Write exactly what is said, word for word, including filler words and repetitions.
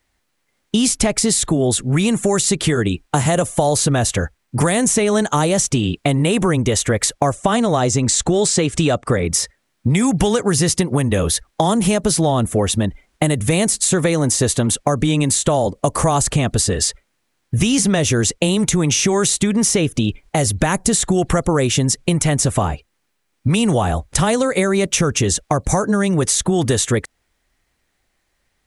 East Texas schools reinforce security ahead of fall semester. Grand Salem I S D and neighboring districts are finalizing school safety upgrades. New bullet-resistant windows, on-campus law enforcement, and advanced surveillance systems are being installed across campuses. These measures aim to ensure student safety as back-to-school preparations intensify. Meanwhile, Tyler area churches are partnering with school districts